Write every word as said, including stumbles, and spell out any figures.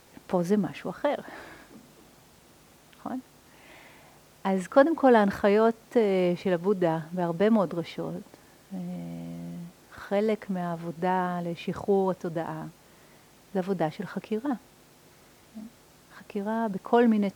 פה זה משהו אחר. נכון? אז קודם כל ההנחיות של הבודה בהרבה מאוד דרשות, חלק מהעבודה לשחרור התודעה, זה עבודה של חקירה. חקירה בכל מיני